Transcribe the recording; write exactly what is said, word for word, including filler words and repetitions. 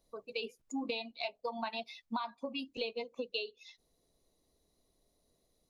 প্রতিটা স্টুডেন্ট একদম মানে মাধ্যমিক লেভেল থেকেই